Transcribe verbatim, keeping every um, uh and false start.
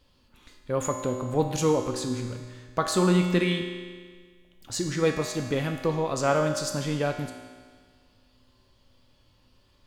Jo, fakt to jako odřou a pak si užívají. Pak jsou lidi, kteří si užívají prostě během toho a zároveň se snaží dělat něco